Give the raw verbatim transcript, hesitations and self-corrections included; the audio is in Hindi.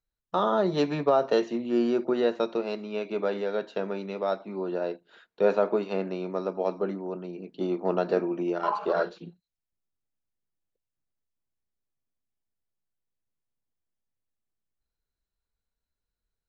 हाँ, ये भी बात ऐसी ये ये कोई ऐसा तो है नहीं है कि भाई अगर छह महीने बाद भी हो जाए तो ऐसा कोई है नहीं, मतलब बहुत बड़ी वो नहीं है कि होना जरूरी है आज के आज ही।